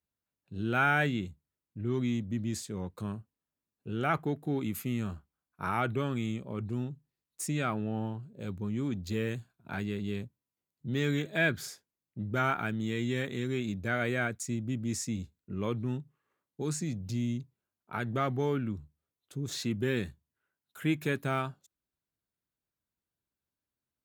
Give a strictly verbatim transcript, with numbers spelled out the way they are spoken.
láàyè lórí B B C ọ̀kan lákòókò ìfihàn àádọ́rin ọdún tí àwọn ẹ̀bùn yóò jẹ́ ayẹyẹ. Mary Epps gba àmì ẹ̀yẹ eré ìdárayá ti B B C lọ́dún, ó sì di agbábọ́ọ̀lù tó ṣe bẹ́ẹ̀. Cricketer